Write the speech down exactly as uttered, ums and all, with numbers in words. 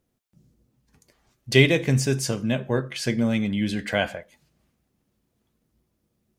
Data consists of network signaling and user traffic.